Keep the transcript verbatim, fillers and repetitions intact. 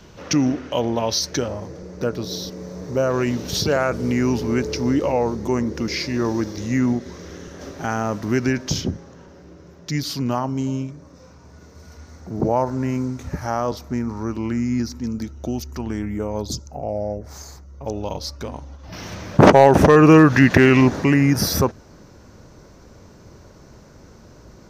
to Alaska. That is very sad news which we are going to share with you, and with it the tsunami warning has been released in the coastal areas of Alaska. For further detail, please subscribe.